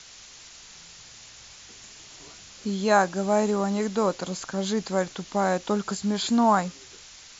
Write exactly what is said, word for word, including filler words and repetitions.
я говорю анекдот расскажи тварь тупая только смешной